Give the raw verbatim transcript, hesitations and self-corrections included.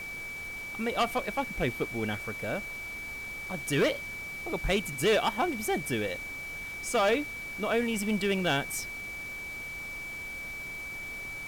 I mean, if I, if I could play football in Africa, I'd do it. If I got paid to do it, I'd one hundred percent do it. So, not only has he been doing that,